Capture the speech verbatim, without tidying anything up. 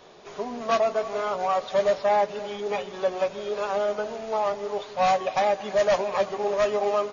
ثم رددناه أسفل سافلين إلا الذين آمنوا وعملوا الصالحات فلهم أجر غير ممنون